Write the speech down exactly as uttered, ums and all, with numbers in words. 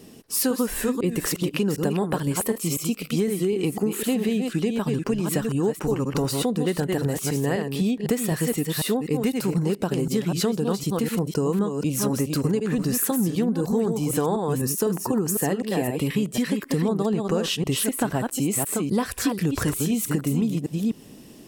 Ce refus est expliqué notamment par les statistiques biaisées et gonflées véhiculées par le Polisario pour l'obtention de l'aide internationale qui, dès sa réception, est détournée par les dirigeants de l'entité fantôme. Ils ont détourné plus de cent millions d'euros en dix ans, une somme colossale qui a atterri directement dans les poches des séparatistes. L'article précise que des militaires